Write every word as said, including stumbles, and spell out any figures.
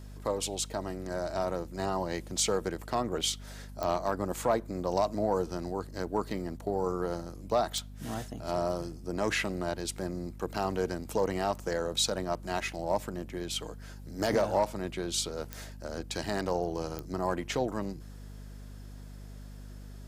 proposals coming uh, out of now a conservative Congress uh, are going to frighten a lot more than work, uh, working and poor uh, blacks. No, I think uh, so. The notion that has been propounded and floating out there of setting up national orphanages or mega yeah. orphanages uh, uh, to handle uh, minority children